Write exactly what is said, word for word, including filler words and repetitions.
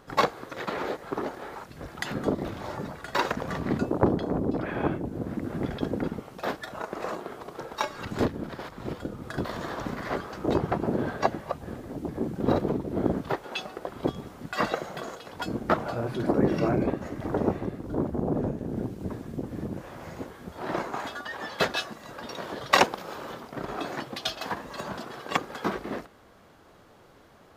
This looks like fun.